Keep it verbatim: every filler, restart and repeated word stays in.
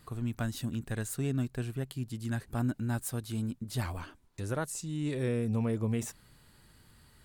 naukowymi pan się interesuje, no i też w jakich dziedzinach pan na co dzień działa? Z racji no, mojego miejsca